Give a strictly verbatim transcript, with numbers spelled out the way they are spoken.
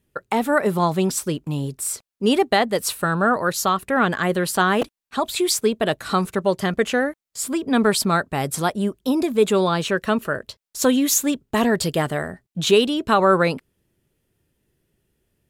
for ever-evolving sleep needs. Need a bed that's firmer or softer on either side? Helps you sleep at a comfortable temperature? Sleep Number smart beds let you individualize your comfort, so you sleep better together. J D Power rank